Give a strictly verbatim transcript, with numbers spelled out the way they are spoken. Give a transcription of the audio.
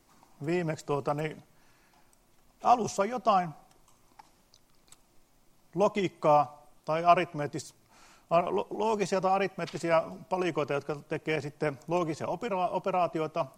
viimeksi tuota, niin alussa jotain logiikkaa tai aritmeettista, loogisia tai aritmeettisia palikoita, jotka tekee sitten loogisia operaatioita,